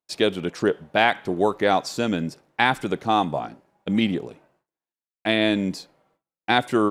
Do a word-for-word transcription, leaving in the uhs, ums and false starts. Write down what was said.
scheduled a trip back to work out Simmons after the combine, immediately. And after